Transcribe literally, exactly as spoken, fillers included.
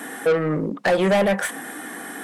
um, ayuda a la